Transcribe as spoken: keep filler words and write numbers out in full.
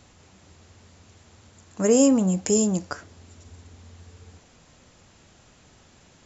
времени пенек